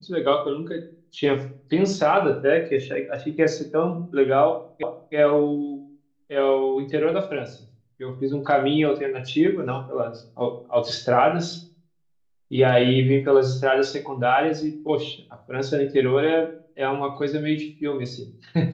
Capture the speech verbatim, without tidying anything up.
muito legal, que eu nunca tinha pensado até, que achei, achei que ia ser tão legal, que é o, é o interior da França. Eu fiz um caminho alternativo, não pelas au- autoestradas, e aí vim pelas estradas secundárias e, poxa, a França no interior é, é uma coisa meio de filme, assim.